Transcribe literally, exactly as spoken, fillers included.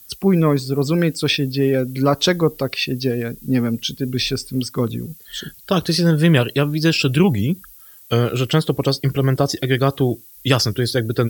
spójność, zrozumieć, co się dzieje, dlaczego tak się dzieje. Nie wiem, czy ty byś się z tym zgodził. Tak, to jest jeden wymiar. Ja widzę jeszcze drugi, że często podczas implementacji agregatu, jasne, to jest jakby ten